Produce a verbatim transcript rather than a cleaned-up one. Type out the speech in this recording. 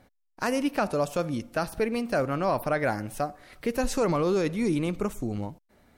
Ha dedicato la sua vita a sperimentare una nuova fragranza che trasforma l'odore di urina in profumo.